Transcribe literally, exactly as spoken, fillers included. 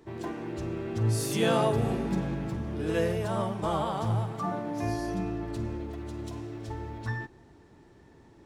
Si aún le amas.